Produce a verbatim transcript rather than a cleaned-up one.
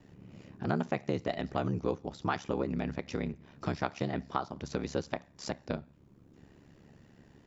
Another factor is that employment growth was much lower in manufacturing, construction and parts of the services sector.